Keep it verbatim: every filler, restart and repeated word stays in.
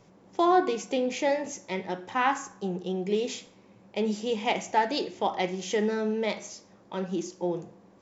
four distinctions and a pass in English, and he had studied for additional maths on his own.